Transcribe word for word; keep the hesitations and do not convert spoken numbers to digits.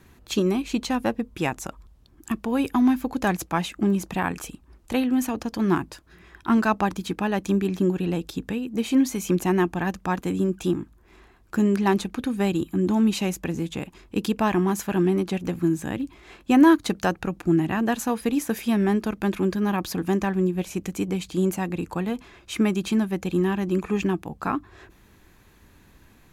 cine și ce avea pe piață. Apoi au mai făcut alți pași unii spre alții. Trei luni s-au tatonat. Anca a participat la team building-urile echipei, deși nu se simțea neapărat parte din team. Când, la începutul verii, în două mii șaisprezece, echipa a rămas fără manager de vânzări, ea n-a acceptat propunerea, dar s-a oferit să fie mentor pentru un tânăr absolvent al Universității de Științe Agricole și Medicină Veterinară din Cluj-Napoca,